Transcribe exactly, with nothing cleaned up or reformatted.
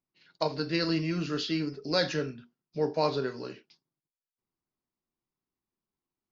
of the Daily News received "Legend" more positively.